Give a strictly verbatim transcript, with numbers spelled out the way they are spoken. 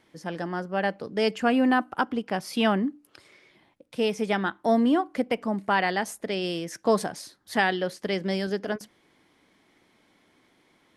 te salga más barato. De hecho, hay una ap- aplicación que se llama Omio que te compara las tres cosas, o sea, los tres medios de transporte